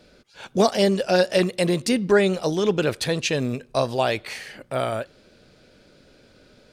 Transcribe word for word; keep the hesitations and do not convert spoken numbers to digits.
Well, and uh, and and it did bring a little bit of tension of like uh,